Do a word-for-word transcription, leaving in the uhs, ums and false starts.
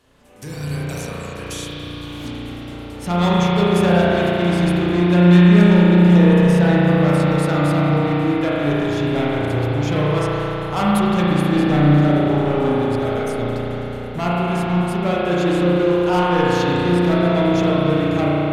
სამამუშროების არაკეთების ისტორიიდან მედია მომხდარეთი საინფორმაციო სამსახური პირდაპირ ეთერში განაგრძობს მუშაობას ამ წუთებისთვის განვითარებულ პრობლემებს გაგაცნობთ. მარტვილის მუნიციპალიტეტში სოფელ ყავერში დღეს გადამამუშავებელი